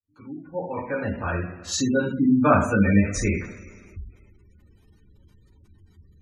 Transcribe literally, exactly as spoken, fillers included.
grŵp o organebau sydd yn unfath yn enetig.